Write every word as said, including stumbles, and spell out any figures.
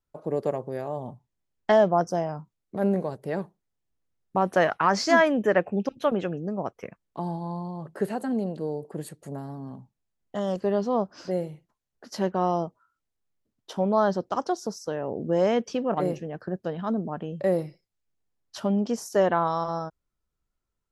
그러더라고요. 네, 맞아요. 맞는 것 같아요. 맞아요. 아시아인들의 공통점이 좀 있는 것 같아요. 아, 그 사장님도 그러셨구나. 네, 그래서 네, 제가 전화해서 따졌었어요. 왜 팁을 안 네, 주냐 그랬더니 하는 말이 네. 전기세랑